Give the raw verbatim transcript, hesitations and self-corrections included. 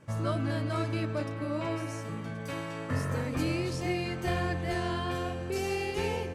словно ноги подкосит, стоишь и тогда